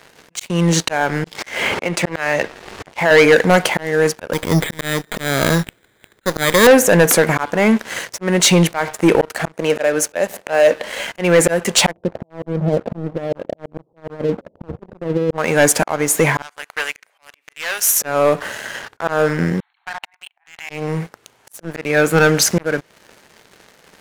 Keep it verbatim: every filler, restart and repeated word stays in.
changed um, internet carrier, not carriers, but like internet uh, providers, and it started happening. So I'm going to change back to the old company that I was with. But anyways, I like to check the quality and how it comes out uh, before I let it go, because I really want you guys to obviously have like really good quality videos. So um, I'm going to be editing some videos, and I'm just going to go to